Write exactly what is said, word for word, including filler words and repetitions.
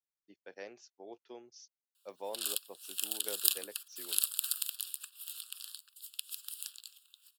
differents votums avon la procedura dad elecziun.